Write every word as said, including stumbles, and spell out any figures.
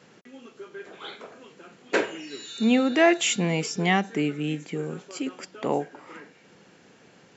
неудачные снятые видео тик ток